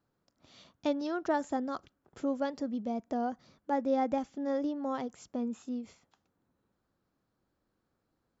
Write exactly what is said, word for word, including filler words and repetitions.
and new drugs are not proven to be better, but they are definitely more expensive.